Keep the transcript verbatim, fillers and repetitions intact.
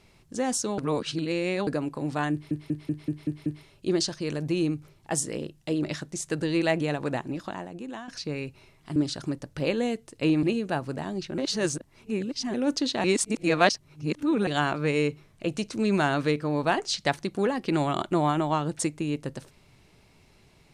זה אסור לא שילר, וגם כמובן, אם יש לך ילדים, אז האם איך את תסתדרי להגיע לעבודה? אני יכולה להגיד לך שאני יש לך מטפלת, האם אני בעבודה הראשונה שזה, שאלות ששאלתי, אבל שהייתו לרע, והייתי תמימה, וכמובן שיתפתי פעולה, כי נורא נורא נורא רציתי את התפקיד.